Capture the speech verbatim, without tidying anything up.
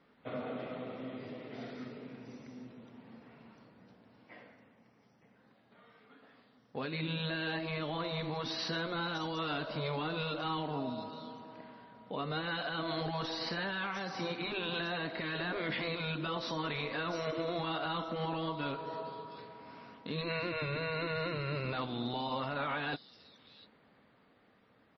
ولله غيب السماوات والأرض وما أمر الساعة إلا كلمح البصر أو هو أقرب إن الله على